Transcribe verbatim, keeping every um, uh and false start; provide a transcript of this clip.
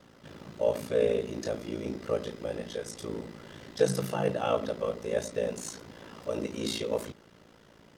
of uh, interviewing project managers to just to find out about their stance on the issue of